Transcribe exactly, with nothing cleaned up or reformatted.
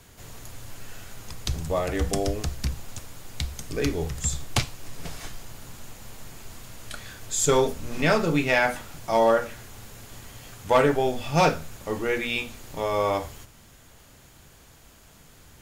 variable labels. So now that we have our variable H U D already uh,